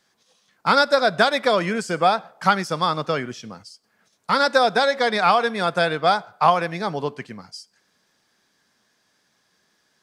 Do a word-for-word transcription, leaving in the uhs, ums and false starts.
あなたが誰かを許せば、神様はあなたを許します。あなたは誰かに憐れみを与えれば、憐れみが戻ってきます。